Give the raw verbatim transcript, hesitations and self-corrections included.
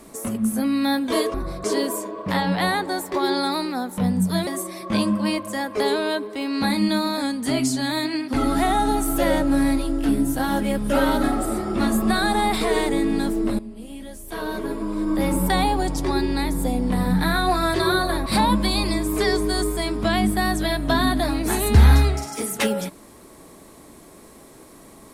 Six of my bitches, I'd rather spoil all my friends with this. Think without therapy, my no addiction. Whoever said money can solve your problems must not have had enough money to solve them. They say which one, I say nah, I want all of them. Happiness is the same price as red bottoms. My smile is beaming.